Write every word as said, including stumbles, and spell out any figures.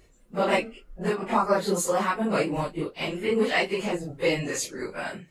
But, like, the apocalypse will still happen, but you won't do anything, which I think has been disproven.